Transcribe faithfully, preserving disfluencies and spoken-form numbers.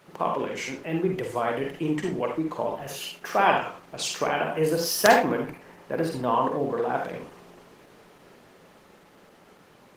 population and we divide it into what we call a strata. A strata is a segment that is non-overlapping.